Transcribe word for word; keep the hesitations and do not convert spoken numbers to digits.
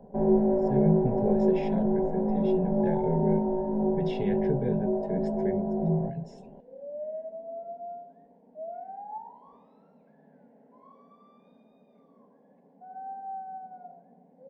Sarah concludes a sharp refutation of their error, which she attributed to extreme ignorance.